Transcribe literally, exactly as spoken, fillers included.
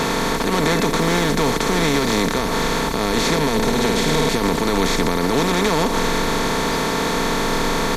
하지만 내일 또 금요일 또 토요일이 이어지니까 아, 이 시간만큼은 좀 즐겁게 한번 보내보시기 바랍니다. 오늘은요